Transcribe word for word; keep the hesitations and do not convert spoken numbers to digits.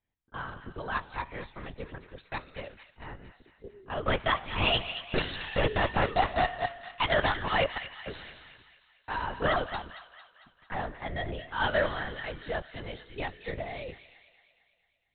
um, the last chapters from a different perspective, and I was like, that's hate! I know that voice! Uh, so that was fun. Um, and then the other one I just finished yesterday